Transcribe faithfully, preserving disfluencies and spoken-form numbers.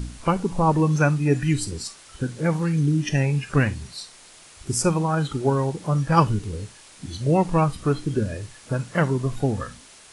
despite the problems and the abuses that every new change brings. The civilized world undoubtedly is more prosperous today than ever before.